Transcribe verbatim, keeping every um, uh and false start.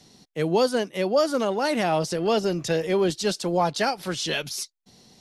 It wasn't. It wasn't a lighthouse. It wasn't. To, it was just to watch out for ships.